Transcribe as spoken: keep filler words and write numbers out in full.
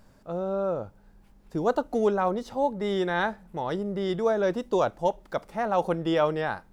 เออถือว่าตระกูลเรานี่โชคดีนะหมอยินดีด้วยเลยที่ตรวจพบกับแค่เราคนเดียวเนี่ย